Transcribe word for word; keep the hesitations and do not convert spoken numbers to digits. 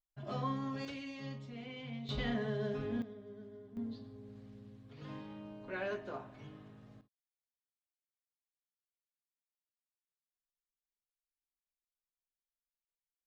only attentions. これあれだったわ。